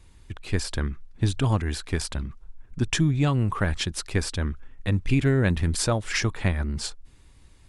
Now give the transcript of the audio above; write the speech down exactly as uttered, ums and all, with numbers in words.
It kissed him, his daughters kissed him, the two young Cratchits kissed him, and Peter and himself shook hands.